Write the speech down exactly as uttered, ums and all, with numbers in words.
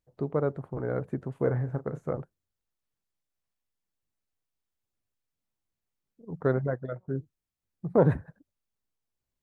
Tú para tu funeral si tú fueras esa persona. ¿Cuál es la clase?